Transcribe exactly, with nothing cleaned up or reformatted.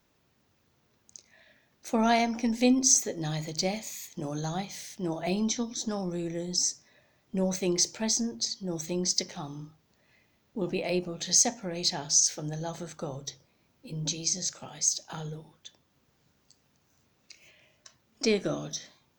For I am convinced that neither death, nor life, nor angels, nor rulers, nor things present, nor things to come, will be able to separate us from the love of God in Jesus Christ our Lord. Dear God,